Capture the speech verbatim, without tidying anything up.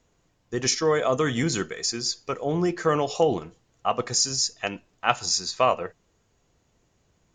They destroy other user bases, but only Colonel Holon, Abacus's and Aphos's father.